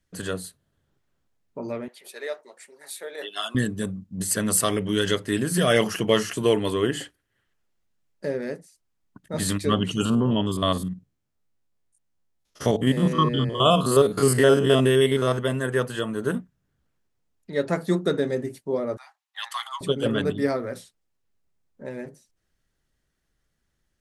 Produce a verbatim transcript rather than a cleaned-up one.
Yatacağız. Vallahi ben kimseyle yatmam. Şimdi söyle. Yani de- biz seninle sarılıp uyuyacak değiliz ya. Ayaküstü başüstü de olmaz o iş. Evet. Nasıl Bizim buna bir çözüm? çözüm bulmamız lazım. Çok büyük bir problem Ee, var. Kız, kız geldi bir anda eve girdi. Hadi ben nerede yatacağım dedi. Yatak yok da demedik bu arada. Hiç Yok bunlardan da bir edemedik. haber. Evet.